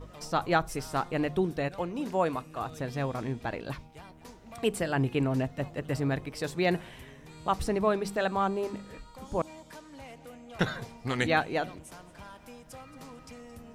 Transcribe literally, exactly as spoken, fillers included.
jatsissa ja ne tunteet on niin voimakkaat sen seuran ympärillä. Itsellänikin on, että, että, että esimerkiksi jos vien lapseni voimistelemaan, niin... no niin. Ja, ja